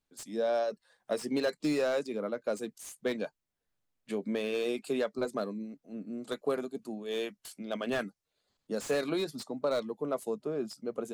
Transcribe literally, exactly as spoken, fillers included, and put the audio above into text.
universidad, hacer mil actividades, llegar a la casa y pf, venga, yo me quería plasmar un, un- un recuerdo que tuve pf, en la mañana y hacerlo y después compararlo con la foto es, me parece